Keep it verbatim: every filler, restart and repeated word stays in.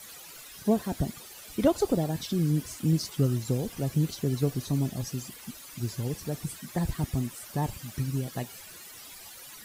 what happened? It also could have actually mixed, mixed your result, like mixed your result with someone else's results. Like that happens. That really, like